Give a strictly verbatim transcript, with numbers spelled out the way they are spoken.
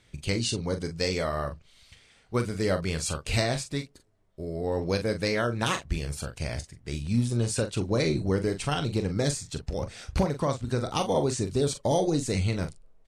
whether they are whether they are being sarcastic or whether they are not being sarcastic. They use it in such a way where they're trying to get a message, a point, point across, because I've always said there's always a hint of